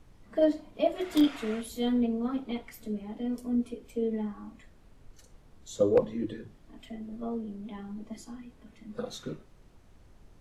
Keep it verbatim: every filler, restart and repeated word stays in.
Because if a teacher is standing right next to me, I don't want it too loud. So what do you do? I turn the volume down with the side button. That's good.